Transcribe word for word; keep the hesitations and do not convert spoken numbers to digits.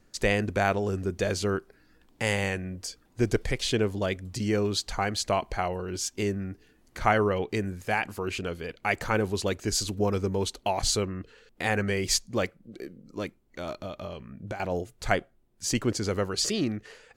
stand battle in the desert and the depiction of like Dio's time stop powers in Cairo in that version of it, I kind of was like, this is one of the most awesome anime like like uh, uh, um battle type sequences I've ever seen.